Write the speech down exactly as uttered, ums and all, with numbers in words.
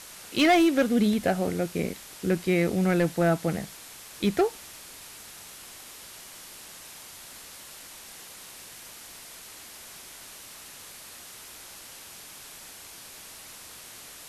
Y de ahí verduritas o lo que, lo que uno le pueda poner. ¿Y tú?